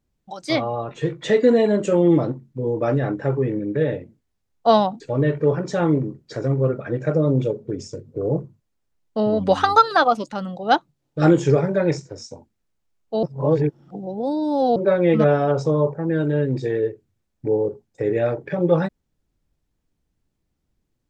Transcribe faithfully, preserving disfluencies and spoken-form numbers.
뭐지? 아, 최, 최근에는 좀, 안- 뭐, 많이 안 타고 있는데, 어, 전에 또 한참 자전거를 많이 타던 적도 있었고, 어, 뭐 음, 한강 나가서 타는 거야? 나는 주로 한강에서 탔어. 오, 그래서 오, 한강에 그렇구나. 가서 타면은 이제, 뭐, 대략 편도 한,